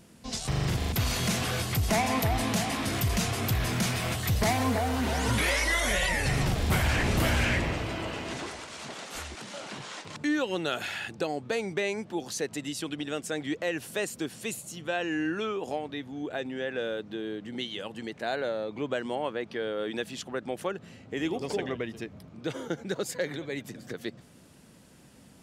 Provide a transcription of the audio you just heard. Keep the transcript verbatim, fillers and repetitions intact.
Urne dans Bang Bang pour cette édition deux mille vingt-cinq du Hellfest Festival, le rendez-vous annuel de, du meilleur du métal, euh, globalement, avec euh, une affiche complètement folle et des groupes dans sa globalité. Dans, dans sa globalité, tout à fait.